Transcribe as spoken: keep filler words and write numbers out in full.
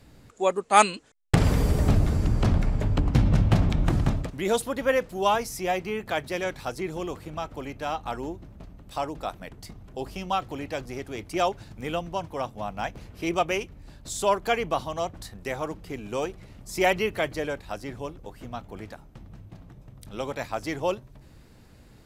পোৱাটো টান। বৃহস্পতিবাৰে পুৱাই চি আই ডিৰ কাৰ্যালয়ত হাজিৰ হ'ল অসীমা কলিতা আৰু ফাৰুক আহমেদ। অসীমা কলিতাক যেহেতু এতিয়াও নিলম্বন কৰা হোৱা নাই, সেইবাবেই চৰকাৰী বাহনত দেহৰক্ষী লৈ চি আই ডিৰ কাৰ্যালয়ত হাজিৰ হ'ল অসীমা কলিতা। লগতে হাজিৰ হ'ল